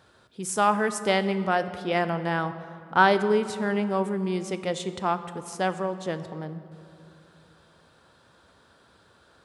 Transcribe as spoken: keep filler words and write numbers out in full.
He saw her standing by the piano now, idly turning over music as she talked with several gentlemen.